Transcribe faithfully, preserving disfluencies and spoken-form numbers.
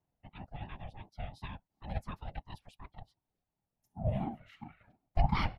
and kind of clear another's in too. So I think it's helpful to get those perspectives. Then